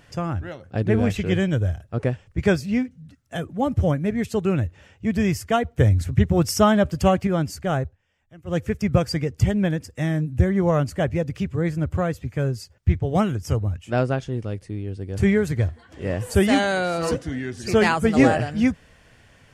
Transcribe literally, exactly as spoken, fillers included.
time. Really? I do. Maybe we actually. should get into that. Okay. Because you, at one point, maybe you're still doing it. You do these Skype things where people would sign up to talk to you on Skype, and for like fifty bucks, they get ten minutes, and there you are on Skype. You had to keep raising the price because people wanted it so much. That was actually like two years ago. Two years ago. Yeah. So, so you, so two years ago. So, but you, you